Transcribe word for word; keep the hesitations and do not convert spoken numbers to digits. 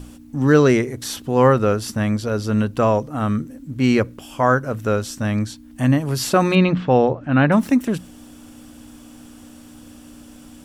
really explore those things as an adult, um, be a part of those things. And it was so meaningful. And I don't think there's